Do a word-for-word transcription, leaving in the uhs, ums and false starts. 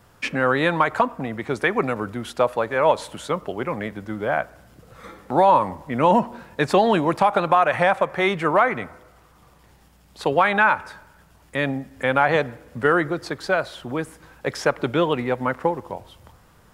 in my company because they would never do stuff like that. Oh, it's too simple. We don't need to do that. Wrong, you know? It's only, we're talking about a half a page of writing. So why not? And, and I had very good success with acceptability of my protocols.